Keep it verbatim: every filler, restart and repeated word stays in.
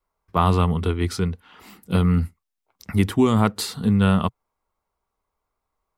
sparsam unterwegs sind. Ähm, die Tour hat in der